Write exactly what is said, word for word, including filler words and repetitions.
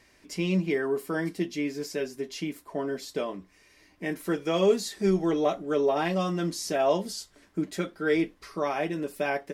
eighteen here, referring to Jesus as the chief cornerstone. And for those who were relying on themselves, who took great pride in the fact